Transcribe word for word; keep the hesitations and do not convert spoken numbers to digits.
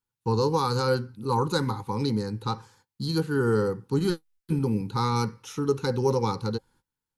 否则的话，他老是在马房里面，他一个是不运动，他吃的太多的话，他的